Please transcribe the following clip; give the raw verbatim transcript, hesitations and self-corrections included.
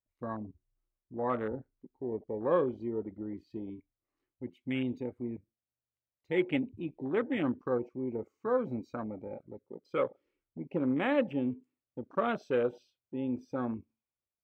from water to cool it below zero degrees C, which means if we take an equilibrium approach, we would have frozen some of that liquid. So we can imagine the process being some